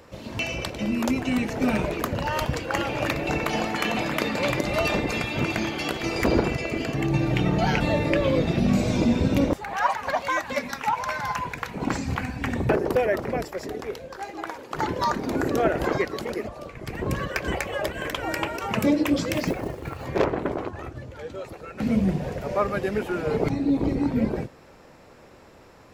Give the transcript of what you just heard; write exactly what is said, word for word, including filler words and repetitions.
Tora, ti faccio passare qui. Tora, fíjate, fíjate. A forma de